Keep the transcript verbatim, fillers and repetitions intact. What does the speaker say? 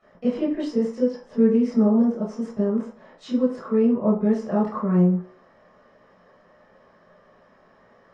If he persisted through these moments of suspense, she would scream or burst out crying.